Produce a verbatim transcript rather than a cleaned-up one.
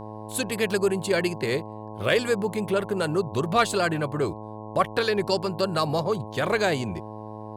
Bus టిక్కెట్ల గురించి అడిగితే railway booking clerk నన్ను దుర్భాషలాడినప్పుడు పట్టలేని కోపంతో నా మొహం ఎర్రగా అయింది.